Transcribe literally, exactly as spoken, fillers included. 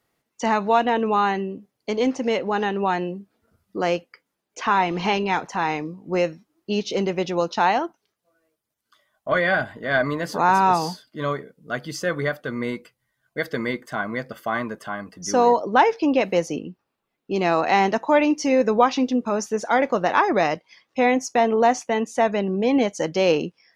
to have one-on-one, an intimate one-on-one, like time, hangout time with each individual child? Oh yeah, yeah. I mean, that's wow. it's, it's, you know, like you said, we have to make we have to make time. We have to find the time to do so it. So life can get busy, you know. And according to the Washington Post, this article that I read, parents spend less than seven minutes a day